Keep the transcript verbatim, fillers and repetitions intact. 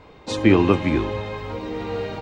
field of view.